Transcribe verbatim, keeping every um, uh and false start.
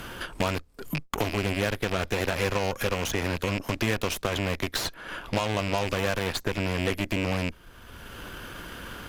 vaan on kuitenkin järkevää tehdä ero, ero siihen, että on, on tietoista esimerkiksi vallan valtajärjestelmien legitimointi